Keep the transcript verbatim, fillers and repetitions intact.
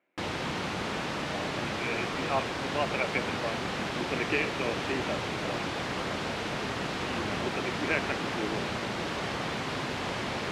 Ihan maata rakennetaan, mutta ne kertoo siitä, mutta nyt yhdeksänkymmentäluvun